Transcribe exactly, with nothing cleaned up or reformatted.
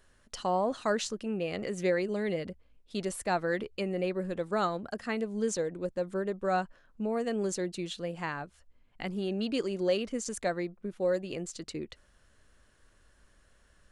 Tall, harsh-looking man is very learned. He discovered, in the neighborhood of Rome, a kind of lizard with a vertebra more than lizards usually have, and he immediately laid his discovery before the Institute.